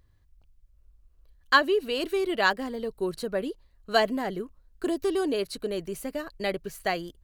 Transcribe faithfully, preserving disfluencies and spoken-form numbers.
అవి వేర్వేరు రాగాలలో కూర్చబడి వర్ణాలు, కృతులు నేర్చుకునే దిశగా నడిపిస్తాయి.